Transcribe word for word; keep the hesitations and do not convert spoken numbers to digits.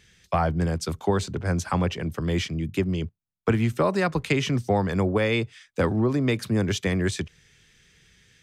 five minutes. Of course, it depends how much information you give me. But if you fill out the application form in a way that really makes me understand your situation,